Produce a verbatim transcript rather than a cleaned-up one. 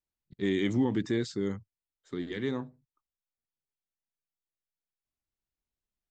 Et, et vous, en B T S, euh, ça y aller, non?